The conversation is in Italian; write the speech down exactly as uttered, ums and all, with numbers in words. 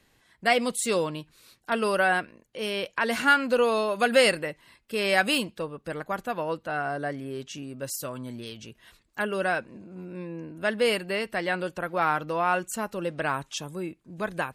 da emozioni. Allora, eh, Alejandro Valverde, che ha vinto per la quarta volta la Liegi-Bastogne-Liegi. Allora, mh, Valverde, tagliando il traguardo, ha alzato le braccia. Voi guardate.